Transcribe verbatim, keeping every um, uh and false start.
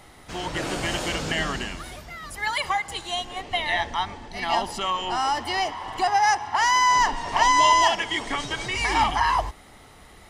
We'll get the benefit of narrative. It's really hard to yang in there. Yeah, I'm, you know. Also. Oh, do it. Go, go, go. Ah! Oh, well, what have you come to me? Ow, ow.